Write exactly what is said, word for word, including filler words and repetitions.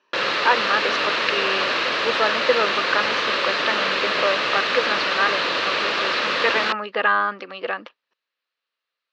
animales, porque usualmente los volcanes se encuentran en- dentro de parques nacionales, entonces es un terreno muy grande, muy grande.